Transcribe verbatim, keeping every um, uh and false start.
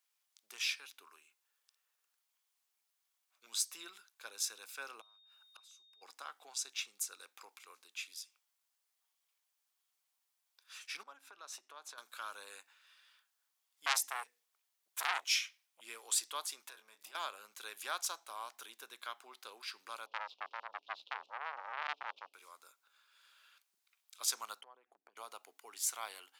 deșertului. Un stil care se referă la a suporta consecințele propriilor decizii. Și nu mă refer la situația în care este treci, e o situație intermediară între viața ta trăită de capul tău și umblarea ta ascultată de Hristos. Acea perioadă asemănătoare cu perioada poporului Israel,